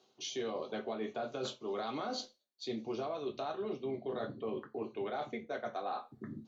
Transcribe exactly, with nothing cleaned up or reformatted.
de qualitat dels programes, s'imposava dotar-los d'un corrector ortogràfic de català.